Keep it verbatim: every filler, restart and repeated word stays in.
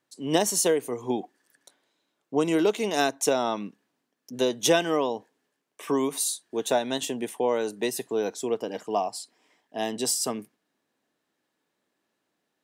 necessary for who? When you're looking at um, the general proofs, which I mentioned before as basically like Surah Al-Ikhlas, and just some